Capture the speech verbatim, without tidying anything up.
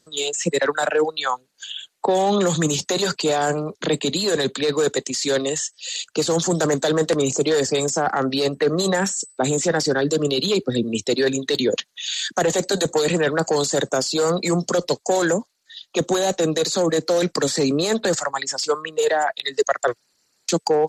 es generar una reunión con los ministerios que han requerido en el pliego de peticiones, que son fundamentalmente el Ministerio de Defensa, Ambiente, Minas, la Agencia Nacional de Minería y pues el Ministerio del Interior, para efectos de poder generar una concertación y un protocolo que pueda atender sobre todo el procedimiento de formalización minera en el departamento de Chocó